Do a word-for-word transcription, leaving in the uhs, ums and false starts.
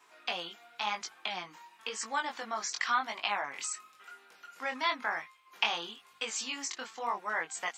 A and N is one of the most common errors. Remember, A is used before words that